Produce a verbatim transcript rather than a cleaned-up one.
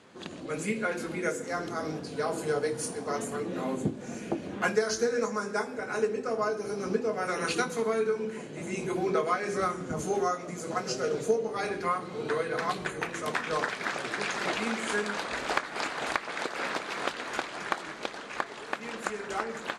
Man sieht also, wie das Ehrenamt Jahr für Jahr wächst in Bad Frankenhausen. An der Stelle nochmal ein Dank an alle Mitarbeiterinnen und Mitarbeiter der Stadtverwaltung, die wie in gewohnter Weise hervorragend diese Veranstaltung vorbereitet haben und heute Abend für uns auch wieder Dienst sind. Vielen, vielen Dank.